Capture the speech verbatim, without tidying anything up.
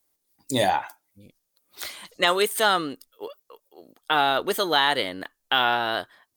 Yeah. Now with, um, w w uh, with Aladdin, uh